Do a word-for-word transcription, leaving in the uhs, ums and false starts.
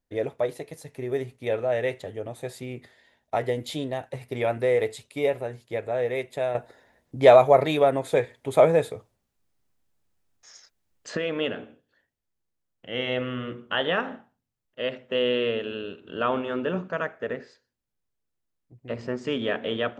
y de los países que se escribe de izquierda a derecha. Yo no sé si allá en China escriban de derecha a izquierda, de izquierda a derecha, de abajo arriba, no sé. ¿Tú sabes de eso? Sí, mira, em, allá este, el- la unión de los caracteres es Ujú. sencilla. Ella